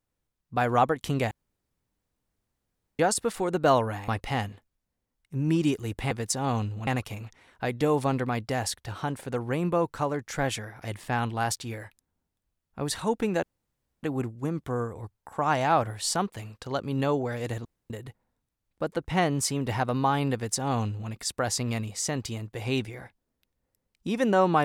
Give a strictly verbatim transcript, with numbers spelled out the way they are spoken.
by Robert Kinga. Just before the bell rang, my pen immediately paid its own. When panicking, I dove under my desk to hunt for the rainbow-colored treasure I had found last year. I was hoping that it would whimper or cry out or something to let me know where it had landed, but the pen seemed to have a mind of its own when expressing any sentient behavior. Even though my